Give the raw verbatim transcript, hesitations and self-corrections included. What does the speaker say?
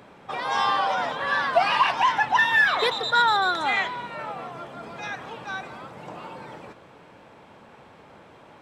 Get the ball!